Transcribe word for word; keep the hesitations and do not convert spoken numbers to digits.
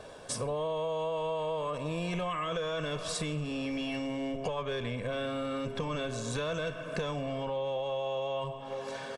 إسرائيل على نفسه من قبل أن تنزل التوراة